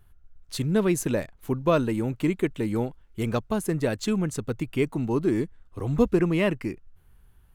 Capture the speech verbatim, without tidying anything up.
சின்ன வயசுல ஃபுட்பால்லயும் கிரிக்கெட்லயும் எங்கப்பா செஞ்ச அச்சீவ்மென்ட்ஸ பத்தி கேக்கும்போது ரொம்ப பெருமையா இருக்கு.